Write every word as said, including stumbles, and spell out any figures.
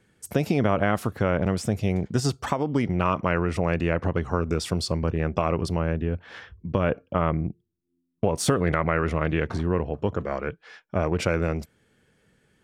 thinking about Africa, and I was thinking, this is probably not my original idea. I probably heard this from somebody and thought it was my idea. But, um, well, it's certainly not my original idea because you wrote a whole book about it, uh, which I then